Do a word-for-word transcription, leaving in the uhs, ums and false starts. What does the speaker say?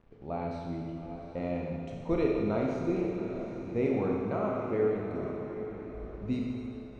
last week, and to put it nicely, they were not very good. The